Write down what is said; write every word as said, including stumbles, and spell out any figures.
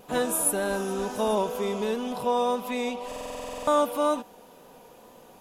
حس الخوف من خوفي